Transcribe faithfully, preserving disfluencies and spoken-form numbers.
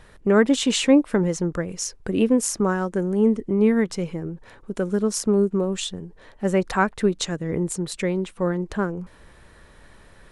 Nor did she shrink from his embrace, but even smiled and leaned nearer to him with a little smooth motion as they talked to each other in some strange foreign tongue.